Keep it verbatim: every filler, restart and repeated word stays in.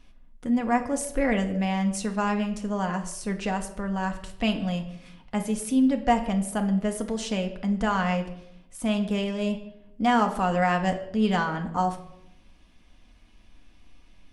Then the reckless spirit of the man surviving to the last, Sir Jasper laughed faintly as he seemed to beckon some invisible shape, and died, saying gaily, "Now, Father Abbot, lead on. I'll